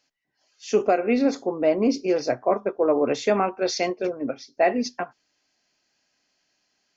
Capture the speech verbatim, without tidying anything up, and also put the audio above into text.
Supervisa els convenis i els acords de col·laboració amb altres centres universitaris en funció de la seva naturalesa.